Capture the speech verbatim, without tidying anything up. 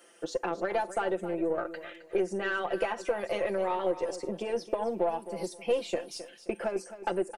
Uh, right outside of New York, is now a gastroenterologist who gives bone broth to his patients because of its